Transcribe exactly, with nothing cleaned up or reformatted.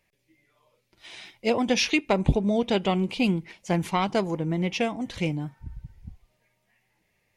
Er unterschrieb beim Promoter Don King, sein Vater wurde Manager und Trainer.